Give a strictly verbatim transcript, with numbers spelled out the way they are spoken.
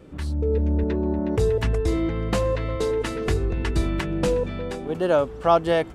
We did a project